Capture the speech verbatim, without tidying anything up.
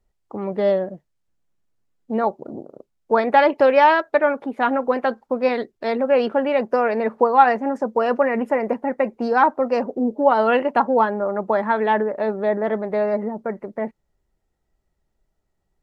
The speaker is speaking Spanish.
Como que no cuenta la historia, pero quizás no cuenta, porque es lo que dijo el director, en el juego a veces no se puede poner diferentes perspectivas porque es un jugador el que está jugando, no puedes hablar, de- eh, ver de repente desde la perspectiva